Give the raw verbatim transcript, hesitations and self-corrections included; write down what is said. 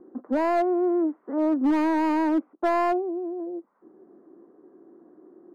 A place is my space.